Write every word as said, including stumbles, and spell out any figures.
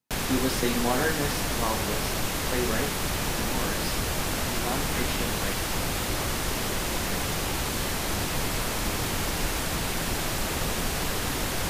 He was a modernist novelist, playwright, humorist, and non-fiction writer.